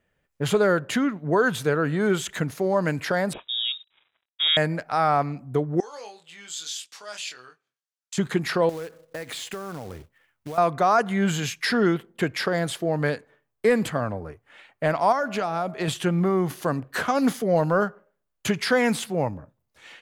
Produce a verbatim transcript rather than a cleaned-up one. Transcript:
And so there are two words that are used, conform and transform. And um, the world uses pressure to control it externally, while God uses truth to transform it internally. And our job is to move from conformer to transformer.